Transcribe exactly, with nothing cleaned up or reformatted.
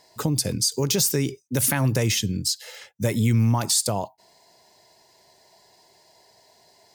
contents or just the, the foundations that you might start